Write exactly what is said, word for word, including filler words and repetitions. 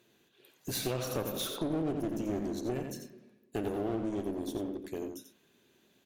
De slachtoffers koenen de dieders net en de oanbieding is ûnbekend.